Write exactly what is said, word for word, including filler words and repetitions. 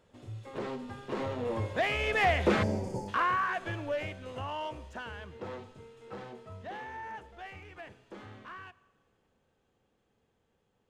Baby, I've been waiting a long time.